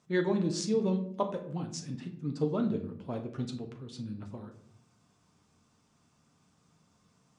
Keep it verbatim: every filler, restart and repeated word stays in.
We are going to seal them up at once and take them to London, replied the principal person in authority.